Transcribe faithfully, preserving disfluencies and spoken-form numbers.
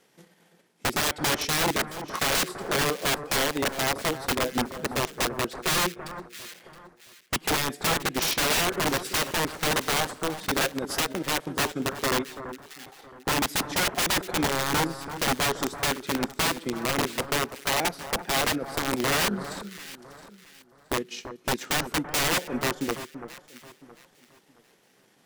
He's not to be ashamed of Christ or of Paul the Apostle, so that in the first part of verse three. He commands Timothy to share in the sufferings for the gospel, so that in the second half of verse number eight, when we see two other commands in verses thirteen and fourteen. One is to hold fast the pattern of sound words, which is heard from Paul in verse number